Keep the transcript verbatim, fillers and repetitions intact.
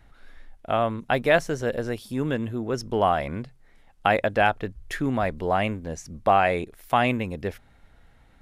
Um, I guess as a as a human who was blind, I adapted to my blindness by finding a different